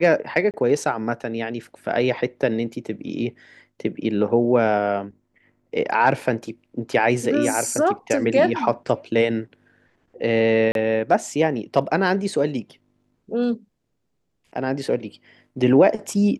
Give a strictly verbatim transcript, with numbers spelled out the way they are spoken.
حاجة حاجة كويسة عامة يعني في في أي حتة إن أنت تبقي إيه، تبقي اللي هو إيه، عارفة أنت أنت عايزة إيه، عارفة أنت بالظبط بتعملي إيه، بجد. حاطة بلان. آه، بس يعني طب أنا عندي سؤال ليكي. مم. أنا عندي سؤال ليكي دلوقتي.